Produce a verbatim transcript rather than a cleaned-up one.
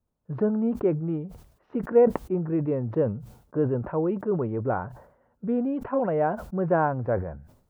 जोंनि केकनि सिक्रेट इनग्रेडियेन्टजों गोजोनथावै गोमोयोब्ला बेनि थावनाया मोजां जागोन।